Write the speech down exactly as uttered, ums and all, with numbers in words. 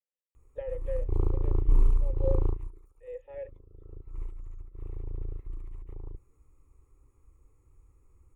Claro, claro. Entonces, ¿cómo puedo eh, saber?